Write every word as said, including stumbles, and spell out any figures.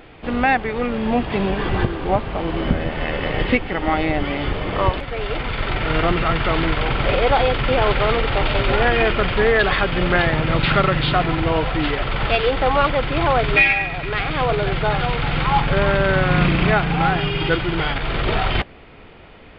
ما بيقول ممكن يوصل فكرة معينة يعني. اه زي ايه؟ رامز عن تأمين. ايه رأيك فيها والبرامج الترفيهية؟ هي ترفيهية لحد ما يعني، وبتخرج الشعب من اللي هو فيه يعني. يعني انت معجب بيها ولا معاها ولا ضدها؟ آه يعني معاها، درجة معاها.